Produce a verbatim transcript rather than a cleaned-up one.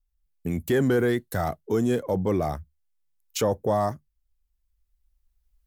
nke mere ka onye ọbụla chọkwa